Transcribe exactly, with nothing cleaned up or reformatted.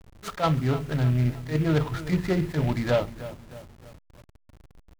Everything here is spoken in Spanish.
cambios en el Ministerio de Justicia y Seguridad.